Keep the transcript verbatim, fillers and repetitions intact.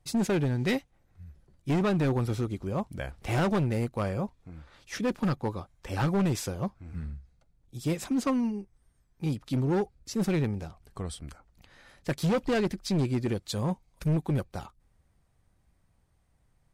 신설되는데 일반 대학원 소속이고요. 네. 대학원 내의 과예요. 음. 휴대폰 학과가 대학원에 있어요. 음. 이게 삼성의 입김으로 신설이 됩니다. 그렇습니다. 자, 기업대학의 특징 얘기해드렸죠. 등록금이 없다.